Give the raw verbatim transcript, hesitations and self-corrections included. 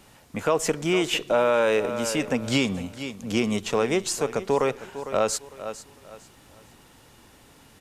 Михаил Сергеевич э, действительно гений, гений человечества, который... Э,